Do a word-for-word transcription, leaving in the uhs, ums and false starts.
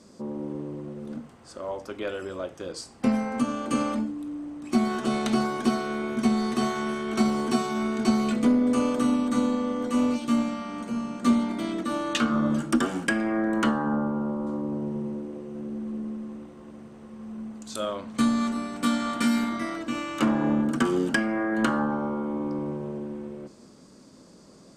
So all together it'll be like this. So